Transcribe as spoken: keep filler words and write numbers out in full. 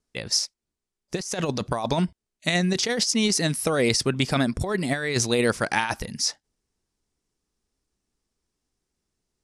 natives. This settled the problem, and the Chersonese and Thrace would become important areas later for Athens.